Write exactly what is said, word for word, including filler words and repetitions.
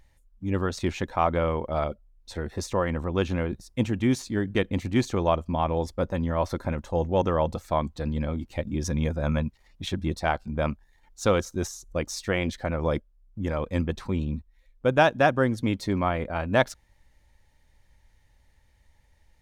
University of Chicago uh, sort of historian of religion, introduce you get introduced to a lot of models, but then you're also kind of told, well, they're all defunct, and you know you can't use any of them, and you should be attacking them. So it's this like strange kind of like you know in between. But that that brings me to my uh, next.